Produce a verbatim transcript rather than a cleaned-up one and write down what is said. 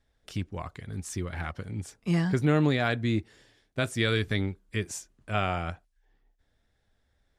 keep walking and see what happens. Yeah. Because normally I'd be, that's the other thing. It's, uh,